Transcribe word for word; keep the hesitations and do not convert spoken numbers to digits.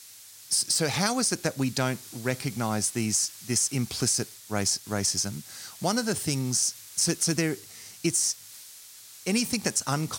So how is it that we don't recognise these this implicit race, racism? One of the things, so, so there, it's anything that's unconscious.